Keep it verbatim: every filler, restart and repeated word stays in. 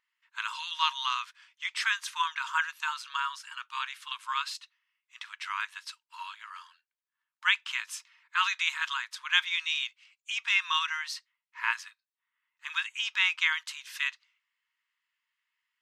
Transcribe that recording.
and a whole lot of love, you transformed a hundred thousand miles and a body full of rust into a drive that's all your own. Brake kits, L E D headlights, whatever you need, eBay Motors has it. And with eBay Guaranteed Fit,